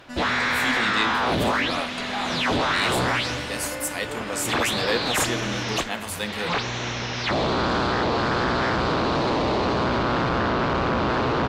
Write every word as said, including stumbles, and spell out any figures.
viele Ideen kommen über die beste Zeitung, was in der Welt passiert, und wo ich mir einfach so denke,